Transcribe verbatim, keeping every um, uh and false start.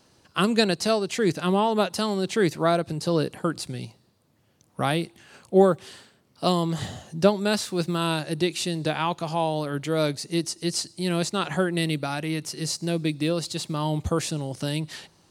I'm going to tell the truth. I'm all about telling the truth right up until it hurts me, right? Or um, don't mess with my addiction to alcohol or drugs. It's it's you know it's not hurting anybody. It's it's no big deal. It's just my own personal thing.